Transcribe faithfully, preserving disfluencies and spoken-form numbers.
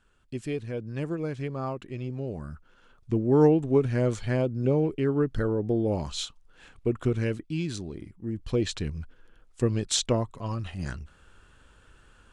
If it had never let him out any more, the world would have had no irreparable loss, but could have easily replaced him from its stock on hand.